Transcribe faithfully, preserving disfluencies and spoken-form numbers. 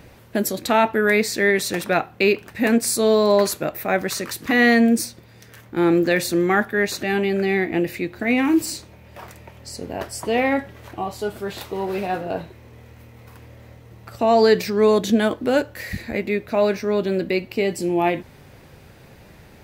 Pencil top erasers. There's about eight pencils, about five or six pens. Um, there's some markers down in there and a few crayons. So that's there. Also for school we have a college ruled notebook. I do college ruled in the big kids and wide